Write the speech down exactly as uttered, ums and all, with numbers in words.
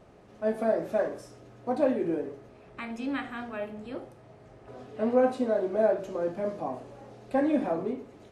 I'm fine, thanks. What are you doing? I'm doing my homework, and you? I'm writing an email to my pen pal. Can you help me?